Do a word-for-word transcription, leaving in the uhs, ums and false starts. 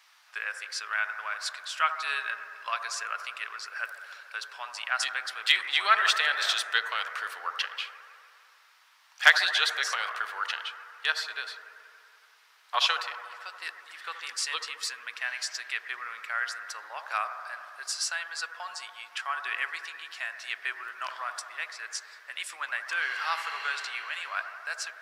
the ethics around it, the way it's constructed, and like I said, I think it was it had those Ponzi aspects. Do, where do you, you understand it's just Bitcoin with a proof of work change? Hex is just Bitcoin with a proof of work change. Yes, it is. I'll show it to you. You've got the, you've got the incentives Look, and mechanics to get people to encourage them to lock up, and it's the same as a Ponzi. You're trying to do everything you can to get people to not run to the exits, and if and when they do, half of it goes to you anyway. That's a